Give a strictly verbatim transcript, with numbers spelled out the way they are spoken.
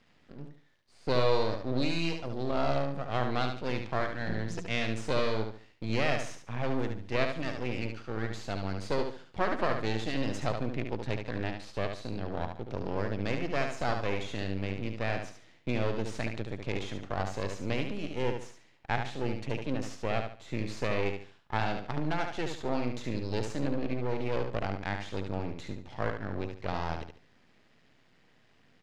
So we love our monthly partners, and so yes, I would definitely encourage someone. So part of our vision is helping people take their next steps in their walk with the Lord, and maybe that's salvation, maybe that's, you know, the sanctification process, maybe it's actually taking a step to say, uh, I'm not just going to listen to Moody Radio, but I'm actually going to partner with God